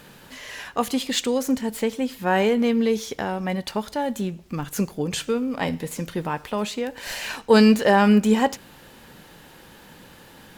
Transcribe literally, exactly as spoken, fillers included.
Auf dich gestoßen tatsächlich, weil nämlich äh, meine Tochter, die macht Synchronschwimmen, ein bisschen Privatplausch hier, und ähm, die hat